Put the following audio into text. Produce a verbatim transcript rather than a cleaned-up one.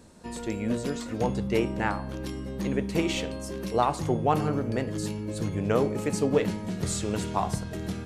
To users you want to date now. Invitations last for one hundred minutes, so you know if it's a win as soon as possible.